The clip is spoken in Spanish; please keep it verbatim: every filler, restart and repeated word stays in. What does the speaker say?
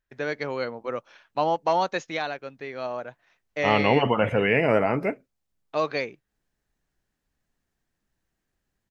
te ve que juguemos, pero vamos, vamos a testearla contigo ahora. Ah, no, me Eh, parece bien, adelante. ok,